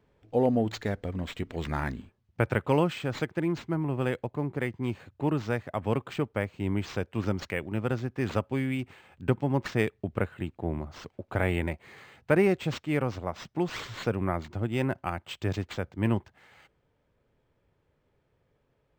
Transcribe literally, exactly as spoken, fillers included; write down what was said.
olomoucké pevnosti Poznání. Petr Kološ, se kterým jsme mluvili o konkrétních kurzech a workshopech, jimiž se tuzemské univerzity zapojují do pomoci uprchlíkům z Ukrajiny. Tady je Český rozhlas Plus, sedmnáct hodin a čtyřicet minut.